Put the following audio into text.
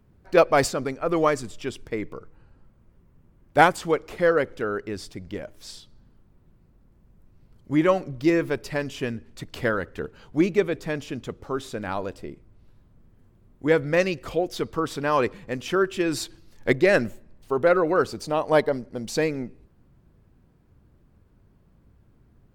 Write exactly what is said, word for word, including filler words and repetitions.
up by something, otherwise it's just paper. That's what character is to gifts. We don't give attention to character. We give attention to personality. We have many cults of personality, and churches, again, for better or worse, it's not like I'm, I'm saying